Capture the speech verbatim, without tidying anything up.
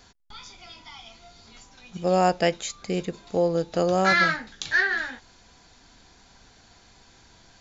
влад а четыре пол это лава